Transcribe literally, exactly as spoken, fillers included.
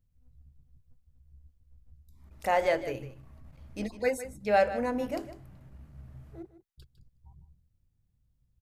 Cállate. ¿Y no puedes llevar una amiga?